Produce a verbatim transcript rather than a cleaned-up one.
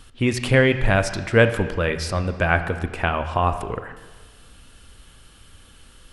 He is carried past a dreadful place on the back of the cow Hathor.